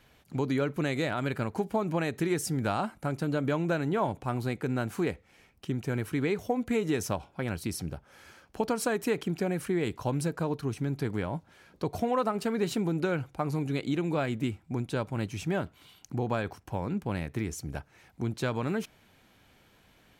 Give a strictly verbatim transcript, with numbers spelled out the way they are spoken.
모두 열 분에게 아메리카노 쿠폰 보내드리겠습니다. 당첨자 명단은요, 방송이 끝난 후에 김태현의 프리웨이 홈페이지에서 확인할 수 있습니다. 포털 사이트에 김태현의 프리웨이 검색하고 들어오시면 되고요. 또 콩으로 당첨이 되신 분들 방송 중에 이름과 아이디 문자 보내주시면 모바일 쿠폰 보내드리겠습니다. 문자 번호는